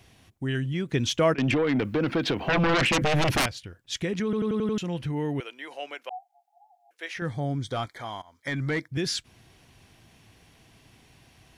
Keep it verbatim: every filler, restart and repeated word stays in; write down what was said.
where you can start enjoying the benefits of homeownership even faster. Schedule a personal tour with a new home advisor at fisher homes dot com and make this